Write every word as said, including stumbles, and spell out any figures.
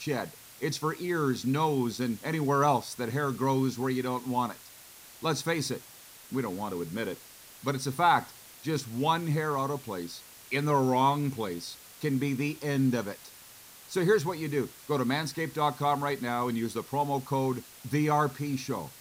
shed. It's for ears, nose, and anywhere else that hair grows where you don't want it. Let's face it, we don't want to admit it, but it's a fact. Just one hair out of place, in the wrong place, can be the end of it. So here's what you do. Go to manscaped dot com right now and use the promo code The R P Show.